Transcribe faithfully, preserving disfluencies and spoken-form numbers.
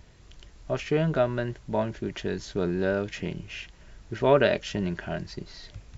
Australian government Bond futures were little changed with all the action in currencies